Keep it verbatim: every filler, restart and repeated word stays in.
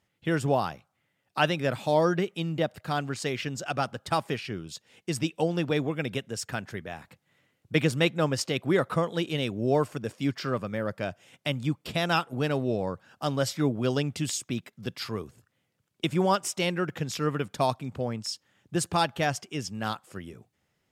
Here's why. I think that hard, in-depth conversations about the tough issues is the only way we're going to get this country back. Because make no mistake, we are currently in a war for the future of America, and you cannot win a war unless you're willing to speak the truth. If you want standard conservative talking points, this podcast is not for you.